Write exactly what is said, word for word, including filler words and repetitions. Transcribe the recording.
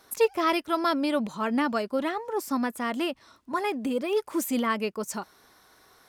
अस्ति कार्यक्रममा मेरो भर्ना भएको राम्रो समाचारले मलाई धेरै खुसी लागेको छ।